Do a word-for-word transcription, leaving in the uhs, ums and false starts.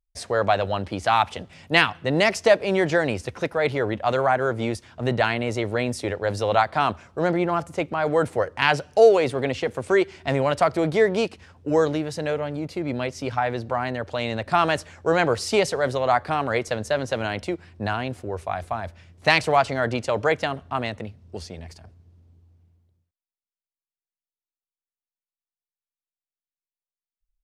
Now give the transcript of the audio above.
swear by the one-piece option. Now, the next step in your journey is to click right here, read other rider reviews of the Dainese rain suit at Revzilla dot com. Remember, you don't have to take my word for it. As always, we're going to ship for free, and if you want to talk to a gear geek or leave us a note on YouTube, you might see Hi-Vis Brian there playing in the comments. Remember, see us at Revzilla dot com or eight seven seven, seven nine two, nine four five five. Thanks for watching our detailed breakdown. I'm Anthony. We'll see you next time.